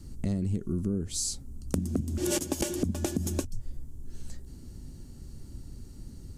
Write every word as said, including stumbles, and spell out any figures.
and hit reverse.